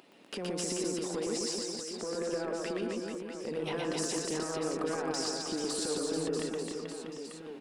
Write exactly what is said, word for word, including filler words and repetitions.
Can we see the place? Blurted out Pete, and he had to sit down on the grass. He was so winded.